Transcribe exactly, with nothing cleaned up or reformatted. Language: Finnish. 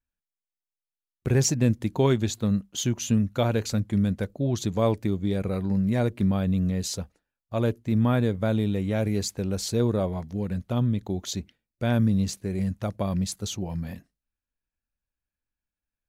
Presidentti Koiviston syksyn kahdeksankymmentäkuusi valtiovierailun jälkimainingeissa alettiin maiden välille järjestellä seuraavan vuoden tammikuuksi pääministerien tapaamista Suomeen.